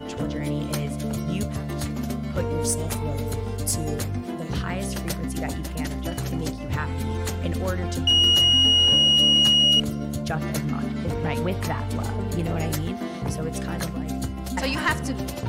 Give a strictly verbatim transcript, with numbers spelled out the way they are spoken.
spiritual journey is you have to put yourself to the highest frequency that you can just to make you happy in order to just as much, right, with that love. You know what I mean? So it's kind of like... So you have to